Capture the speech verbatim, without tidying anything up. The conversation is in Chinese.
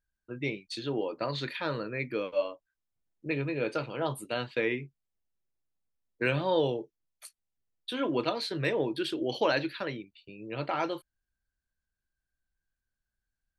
的电影，其实我当时看了那个那个那个叫什么《让子弹飞》，然后就是我当时没有，就是我后来去看了影评，然后大家都